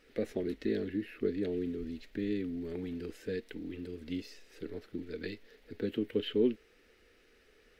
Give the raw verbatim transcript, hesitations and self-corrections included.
Pas s'embêter, hein, juste choisir un Windows X P ou un Windows sept ou Windows dix, selon ce que vous avez. Ça peut être autre chose.